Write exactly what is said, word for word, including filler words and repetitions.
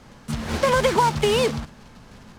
¡Te lo digo a ti!